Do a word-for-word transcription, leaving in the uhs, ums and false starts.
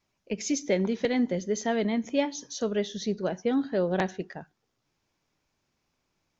Existen diferentes desavenencias sobre su situación geográfica.